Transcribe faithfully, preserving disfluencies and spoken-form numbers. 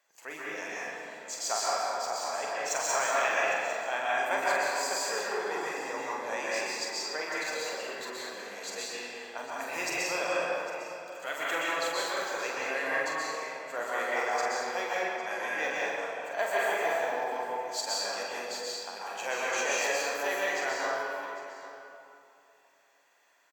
three p m Saturday, Saturday, Saturday. And that's specifically within the old days. It's great to see. And here's the third. For every judgment that's with us, they hear it. For every eight hours of pain, and again. For every four, it's standing against. And Joe shares the things.